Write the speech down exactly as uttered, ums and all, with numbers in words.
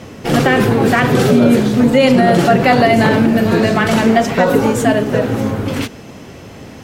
تعرفوا تعرفوا في بلدان تبارك الله أنا من معناها من النجاحات اللي صارت